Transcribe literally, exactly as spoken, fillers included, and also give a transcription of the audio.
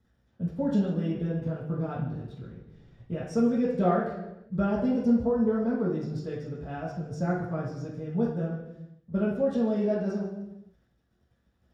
Unfortunately, been kind of forgotten to history. Yeah, some of it gets dark, but I think it's important to remember these mistakes of the past and the sacrifices that came with them. But unfortunately, that doesn't